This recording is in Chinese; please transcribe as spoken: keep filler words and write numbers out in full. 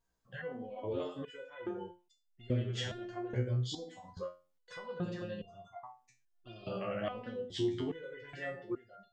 但是我我的同学他有比较有钱的，他们这边租房子，他们的条件就很好，呃，然后他有租独立的卫生间，独立的。